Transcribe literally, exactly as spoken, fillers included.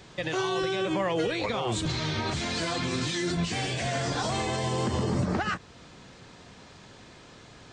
Get it all together for a week off. W K L O